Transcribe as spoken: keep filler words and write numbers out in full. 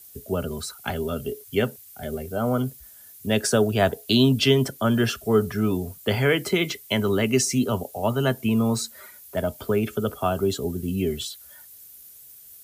Recuerdos. I love it. Yep, I like that one. Next up, we have Agent underscore Drew. The heritage and the legacy of all the Latinos that have played for the Padres over the years.